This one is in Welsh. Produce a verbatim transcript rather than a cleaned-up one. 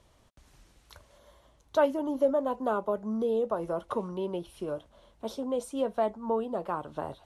Doeddwn i ddim yn adnabod neb oedd o'r cwmni neithiwr, felly wnes i yfed mwy nag arfer.